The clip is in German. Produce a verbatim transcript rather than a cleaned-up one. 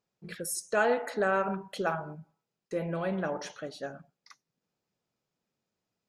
Den kristallklaren Klang der neuen Lautsprecher.